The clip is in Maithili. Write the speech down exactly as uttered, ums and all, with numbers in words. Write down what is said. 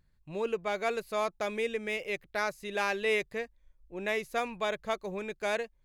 मुलबगल सँ तमिलमे एकटा शिलालेख, उन्नैसम बरखक हुनकर